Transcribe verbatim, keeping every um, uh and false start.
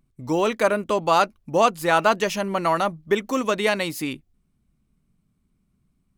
ਗੋਲ ਕਰਨ ਤੋਂ ਬਾਅਦ ਬਹੁਤ ਜ਼ਿਆਦਾ ਜਸ਼ਨ ਮਨਾਉਣਾ ਬਿਲਕੁਲ ਵਧੀਆ ਨਹੀਂ ਸੀ।